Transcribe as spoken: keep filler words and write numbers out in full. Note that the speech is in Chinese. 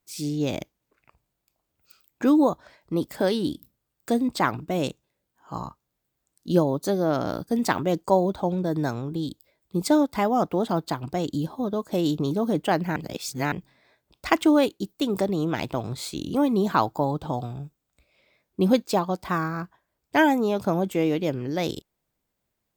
机耶。如果你可以跟长辈、哦、有这个跟长辈沟通的能力，你知道台湾有多少长辈以后都可以你都可以赚他的钱，他就会一定跟你买东西，因为你好沟通，你会教他。当然你有可能会觉得有点累，